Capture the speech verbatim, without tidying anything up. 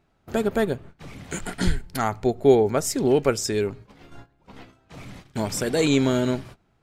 Pega, pega. Ah, Poco, vacilou, parceiro. Ó, sai daí, mano.